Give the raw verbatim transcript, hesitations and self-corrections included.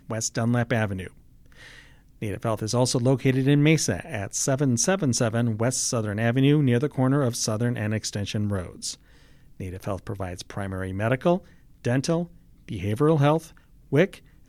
West Dunlap Avenue. Native Health is also located in Mesa at seven seventy-seven West Southern Avenue near the corner of Southern and Extension Roads. Native Health provides primary medical, dental, behavioral health, W I C,